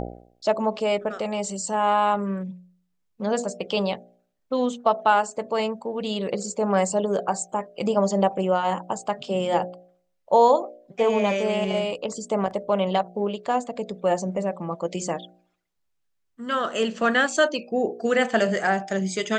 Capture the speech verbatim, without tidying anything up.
O sea, como que Ajá. perteneces a, mm, no sé, estás pequeña, tus papás te pueden cubrir el sistema de salud hasta, digamos, en la privada, ¿hasta qué edad? O de una Eh, te, el sistema te pone en la pública hasta que tú puedas empezar como a cotizar. no, el FONASA te cu- cubre hasta los, hasta los dieciocho